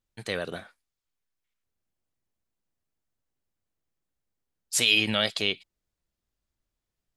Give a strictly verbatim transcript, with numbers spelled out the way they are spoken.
De verdad. Sí, no es que